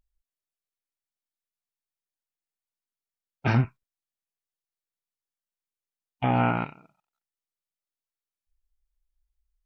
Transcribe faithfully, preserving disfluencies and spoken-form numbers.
Ajá. Ah,